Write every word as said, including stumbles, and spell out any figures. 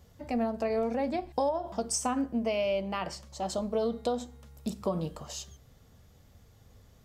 que me lo han traído los Reyes, o Hot Sun de NARS. O sea, son productos icónicos.